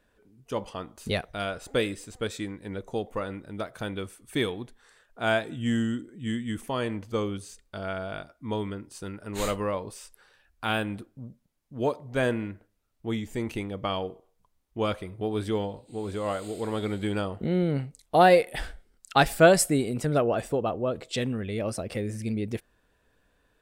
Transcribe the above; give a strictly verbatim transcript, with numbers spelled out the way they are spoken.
job hunt yeah. uh, space, especially in, in the corporate and, and that kind of field, uh, you you you find those uh, moments and, and whatever else. And what then were you thinking about working? What was your what was your all right? What, what am I going to do now? Mm, I I firstly, in terms of like what I thought about work generally, I was like, okay, this is going to be a different.